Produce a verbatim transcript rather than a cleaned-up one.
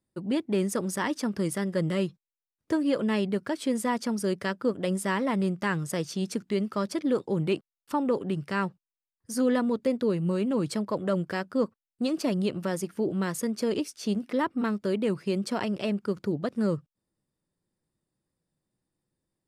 được biết đến rộng rãi trong thời gian gần đây. Thương hiệu này được các chuyên gia trong giới cá cược đánh giá là nền tảng giải trí trực tuyến có chất lượng ổn định, phong độ đỉnh cao. Dù là một tên tuổi mới nổi trong cộng đồng cá cược, những trải nghiệm và dịch vụ mà sân chơi X chín Club mang tới đều khiến cho anh em cược thủ bất ngờ.